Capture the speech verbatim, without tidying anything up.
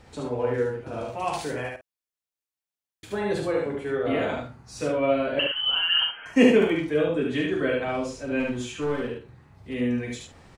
some of what your uh, Foster had. Explain this way what your uh, yeah. So uh, we built a gingerbread house and then destroyed it in.